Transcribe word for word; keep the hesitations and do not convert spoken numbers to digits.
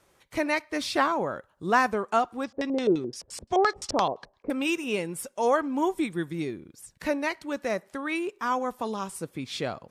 Connect the Shower, lather up with the news, sports talk, comedians, or movie reviews. Connect with that three-hour philosophy show.